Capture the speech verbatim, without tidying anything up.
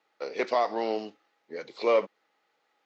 a hip hop room, you had the club